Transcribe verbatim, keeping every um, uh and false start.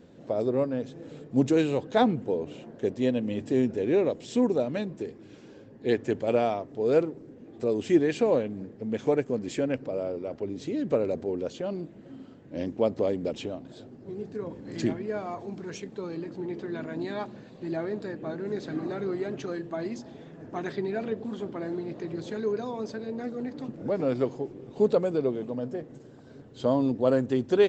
padrones, muchos de esos campos que tiene el Ministerio del Interior, absurdamente, este, para poder traducir eso en, en mejores condiciones para la policía y para la población en cuanto a inversiones. Ministro, eh, sí. había un proyecto del exministro Larrañaga de la venta de padrones a lo largo y ancho del país para generar recursos para el Ministerio. ¿Se ha logrado avanzar en algo en esto? Bueno, es lo, justamente lo que comenté. Son cuarenta y tres